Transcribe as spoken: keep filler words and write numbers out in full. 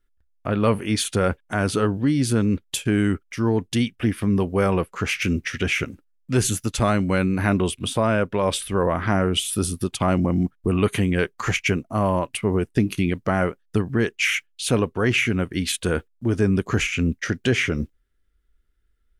I love Easter as a reason to draw deeply from the well of Christian tradition. This is the time when Handel's Messiah blasts through our house. This is the time when we're looking at Christian art, where we're thinking about the rich celebration of Easter within the Christian tradition.